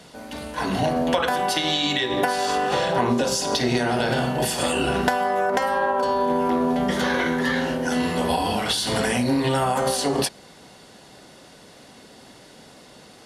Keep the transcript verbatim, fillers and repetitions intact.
Han hoppade för tidigt, han deserterade och föll. Ändå var det som en ängla slog till.